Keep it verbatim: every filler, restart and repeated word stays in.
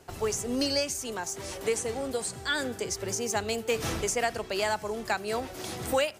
Pues milésimas de segundos antes precisamente de ser atropellada por un camión, fue